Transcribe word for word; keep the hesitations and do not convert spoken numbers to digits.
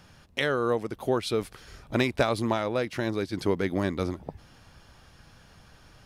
error over the course of an eight thousand mile leg translates into a big win, doesn't it?